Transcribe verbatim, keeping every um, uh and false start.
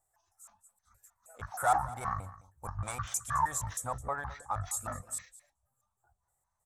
A crowded day with many skiers and snowboarders on the slopes.